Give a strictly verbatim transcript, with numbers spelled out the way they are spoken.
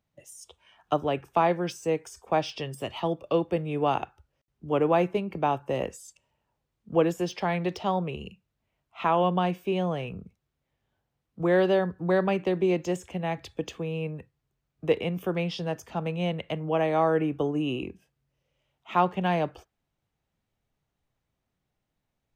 of like five or six questions that help open you up. What do I think about this? What is this trying to tell me? How am I feeling? Where there, where might there be a disconnect between the information that's coming in and what I already believe? How can I apply?